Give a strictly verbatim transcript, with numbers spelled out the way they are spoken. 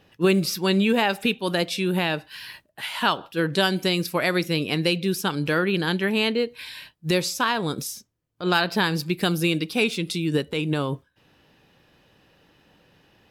When when you have people that you have helped or done things for everything and they do something dirty and underhanded, their silence a lot of times becomes the indication to you that they know